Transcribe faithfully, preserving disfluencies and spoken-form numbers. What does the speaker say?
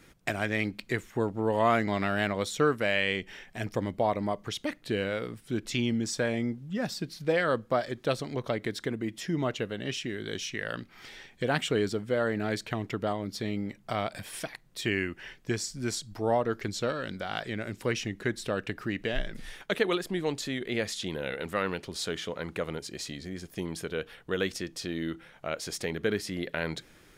And I think if we're relying on our analyst survey and from a bottom-up perspective, the team is saying, yes, it's there, but it doesn't look like it's going to be too much of an issue this year. It actually is a very nice counterbalancing uh, effect to this this broader concern that, you know, inflation could start to creep in. Okay, well, let's move on to E S G now, environmental, social, and governance issues. These are themes that are related to uh, sustainability and